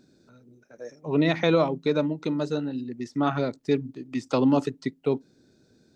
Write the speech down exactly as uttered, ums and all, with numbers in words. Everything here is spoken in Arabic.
أغنية حلوة أو كده، ممكن مثلا اللي بيسمعها كتير بيستخدموها في التيك توك.